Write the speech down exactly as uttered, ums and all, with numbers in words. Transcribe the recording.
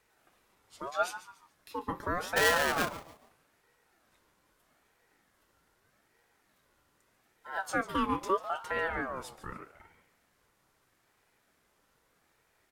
So just keep it pushing. That's okay to take your time and whisper it.